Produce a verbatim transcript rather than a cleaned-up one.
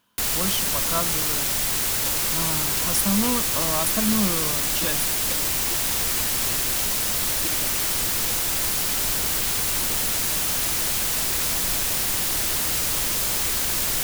больше показывает а, основную, а, остальную часть.